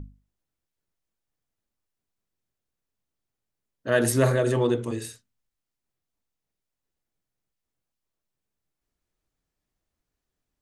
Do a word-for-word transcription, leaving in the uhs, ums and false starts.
Ah, eles largaram de mão depois.